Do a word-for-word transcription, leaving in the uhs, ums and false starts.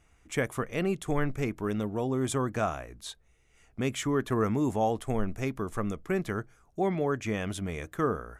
Check for any torn paper in the rollers or guides. Make sure to remove all torn paper from the printer or more jams may occur.